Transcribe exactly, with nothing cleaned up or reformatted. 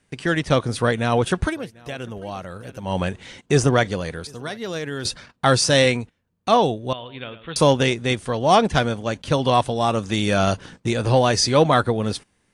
security tokens right now, which are pretty much dead in the water at the moment, is the regulators. The regulators are saying, oh, well, you know, first of all, they, they for a long time have like killed off a lot of the, uh, the, the whole I C O market when it's